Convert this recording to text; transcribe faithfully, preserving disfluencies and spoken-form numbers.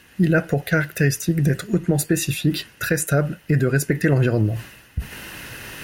Il a pour caractéristique d'être hautement spécifique, très stable et de respecter l'environnement.